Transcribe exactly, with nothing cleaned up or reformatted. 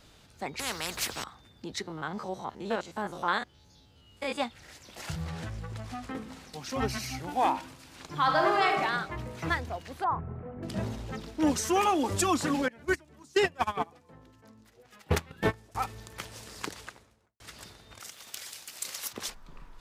反正也没吃饱，你这个满口谎的要去贩子还。再见。我说的是实话。好的，陆院长，慢走不送。我说了，我就是陆院长，为什么不信呢？啊！